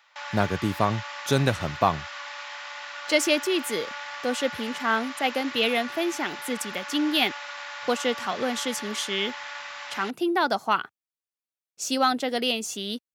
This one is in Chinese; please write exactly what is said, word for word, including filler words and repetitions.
那个地方真的很棒。这些句子都是平常在跟别人分享自己的经验，或是讨论事情时常听到的话。希望这个练习